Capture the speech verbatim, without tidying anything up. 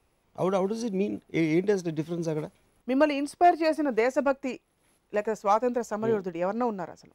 How, how does it mean? ఏంటి అసలు difference అక్కడ? మిమ్మల్ని ఇన్స్పైర్ చేసిన దేశభక్తి లేక స్వాతంత్ర సమరయోధుడు ఎవరన్నా ఉన్నారా అసలు?